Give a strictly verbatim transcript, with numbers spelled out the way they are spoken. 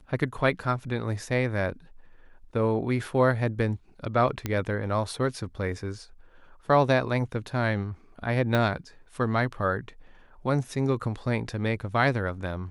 I could quite confidently say that, though we four had been about together in all sorts of places, for all that length of time, I had not, for my part, one single complaint to make of either of them,